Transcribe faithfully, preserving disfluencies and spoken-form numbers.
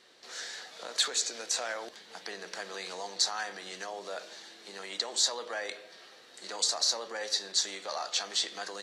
Uh, twisting the tail. I've been in the Premier League a long time, and you know that you know you don't celebrate, you don't start celebrating until you've got that Championship medal in